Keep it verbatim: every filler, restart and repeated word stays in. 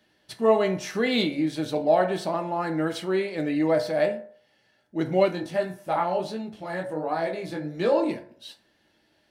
Growing Trees is the largest online nursery in the U S A with more than ten thousand plant varieties and millions